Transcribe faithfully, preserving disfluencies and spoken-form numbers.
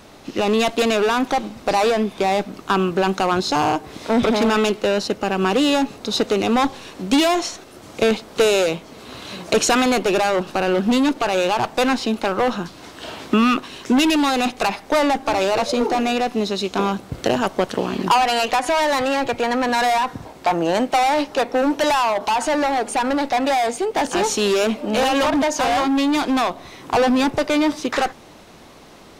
La niña tiene Blanca, Brian ya es um, Blanca avanzada, uh-huh. próximamente va a ser para María. Entonces tenemos diez este, exámenes de grado para los niños para llegar apenas a cinta roja. Mínimo de nuestra escuela para llegar a cinta negra necesitamos tres a cuatro años. Ahora, en el caso de la niña que tiene menor edad, también todo es que cumpla o pase los exámenes cambia de cinta, ¿sí? Así es. No a, los, a los niños, no, a los niños pequeños sí tratamos